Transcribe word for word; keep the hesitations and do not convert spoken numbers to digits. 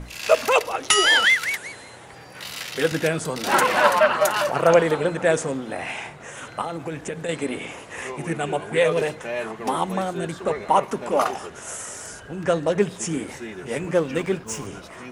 விழுந்துட்டேன்னு சொல்ல, வர்ற வழியில் விழுந்துட்டேன் சொல்ல. நான்குள் சென்னைகிரி, இது நம்ம ஃபேவரட். மாமா நடிப்பை பார்த்துக்கோ. உங்கள் மகிழ்ச்சி எங்கள் நிகழ்ச்சி.